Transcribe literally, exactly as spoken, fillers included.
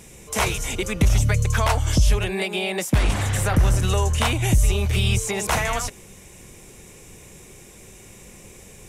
If you disrespect the code, shoot a nigga in his face. Cause I was a little kid, seen peas, seen his pounds.